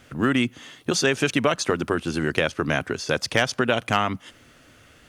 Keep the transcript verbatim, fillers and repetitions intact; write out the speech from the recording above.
Rudy, you'll save fifty bucks toward the purchase of your Casper mattress. That's Casper dot com.